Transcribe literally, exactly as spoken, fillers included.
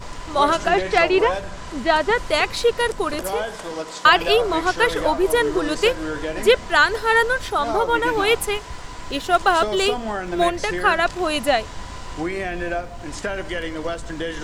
মহাকাশচারীরা যা যা ত্যাগ স্বীকার করেছে আর এই মহাকাশ অভিযানগুলোতে যে প্রাণ হারানোর সম্ভাবনা হয়েছে, এসব ভাবলে মনটা খারাপ হয়ে যায়।